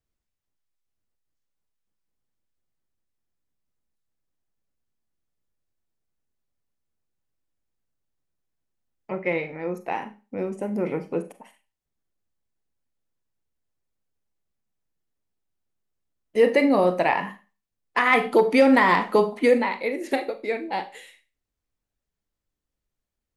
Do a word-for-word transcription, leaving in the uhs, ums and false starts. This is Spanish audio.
Ok, me gusta, me gustan tus respuestas. Yo tengo otra. Ay, copiona, copiona, eres una copiona.